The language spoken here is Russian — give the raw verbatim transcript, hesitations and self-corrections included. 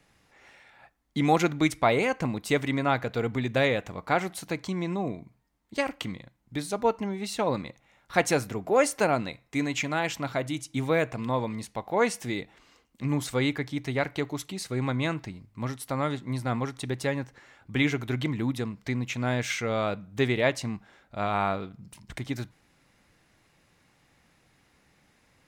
И, может быть, поэтому те времена, которые были до этого, кажутся такими, ну, яркими, беззаботными, веселыми. Хотя, с другой стороны, ты начинаешь находить и в этом новом неспокойствии, ну, свои какие-то яркие куски, свои моменты. Может, становится, не знаю, может, тебя тянет ближе к другим людям, ты начинаешь э, доверять им, э, какие-то